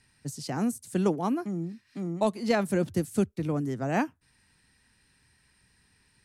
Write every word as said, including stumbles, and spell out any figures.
tjänst för lån. Mm, mm. Och jämför upp till fyrtio långivare.